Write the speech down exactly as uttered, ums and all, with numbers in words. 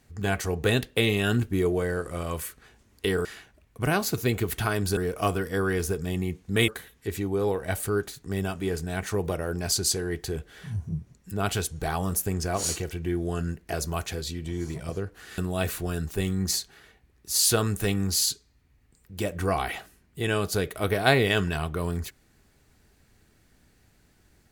natural bent and be aware of air. But I also think of times that other areas that may need, make, if you will, or effort may not be as natural, but are necessary to mm-hmm. not just balance things out, like you have to do one as much as you do the other. In life, when things, some things get dry, you know, it's like, okay, I am now going through